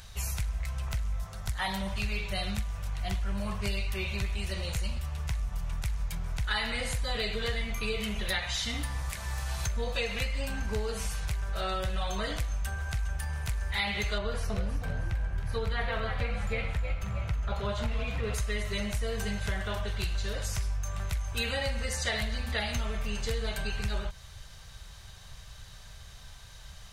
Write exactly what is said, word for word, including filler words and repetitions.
and motivate them and promote their creativity is amazing. I miss the regular and peer interaction. Hope everything goes uh, normal and recovers soon, so that our kids get opportunity to express themselves in front of the teachers. Even in this challenging time, our teachers are keeping our